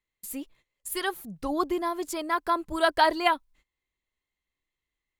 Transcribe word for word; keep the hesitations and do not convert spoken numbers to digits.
ਤੁਸੀਂ ਸਿਰਫ਼ ਦੋ ਦਿਨਾਂ ਵਿੱਚ ਇੰਨਾ ਕੰਮ ਪੂਰਾ ਕਰ ਲਿਆ?